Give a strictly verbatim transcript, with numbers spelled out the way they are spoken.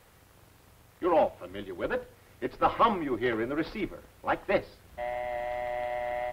You're all familiar with it. It's the hum you hear in the receiver, like this.